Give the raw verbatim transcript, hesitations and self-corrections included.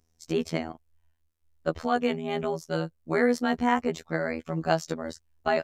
detail. The plugin handles the "Where is my package?" query from customers by